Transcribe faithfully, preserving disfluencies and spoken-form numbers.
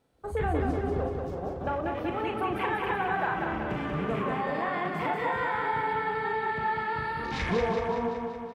사실은 나 오늘 기분이 좀 찰랑찰랑하다.